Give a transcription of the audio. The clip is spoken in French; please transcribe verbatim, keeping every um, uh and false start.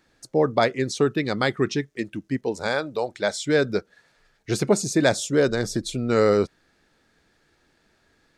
Passport by inserting a microchip into people's hands. Donc, la Suède, je ne sais pas si c'est la Suède, hein, c'est une... Euh,